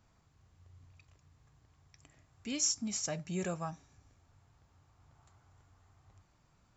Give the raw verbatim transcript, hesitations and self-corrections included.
песни сабирова